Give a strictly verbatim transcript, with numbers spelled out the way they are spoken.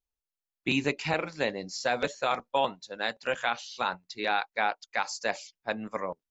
Bydd y cerflun yn sefyll ar bont yn edrych allan tuag at Gastell Penfro.